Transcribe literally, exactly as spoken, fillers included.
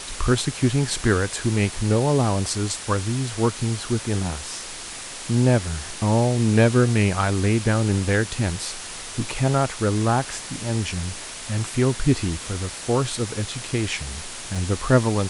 persecuting spirits who make no allowances for these workings within us. Never, oh, never may I lay down in their tents who cannot relax the engine and feel pity for the force of education and the prevalent